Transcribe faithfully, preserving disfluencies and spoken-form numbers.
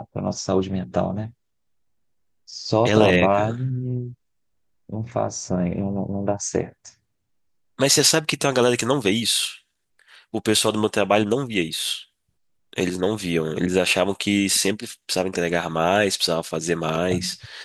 para nossa saúde mental, né? Só Ela é, cara. trabalho não faz sangue, não, não dá certo. Mas você sabe que tem uma galera que não vê isso? O pessoal do meu trabalho não via isso. Eles não viam. Eles achavam que sempre precisava entregar mais, precisava fazer mais.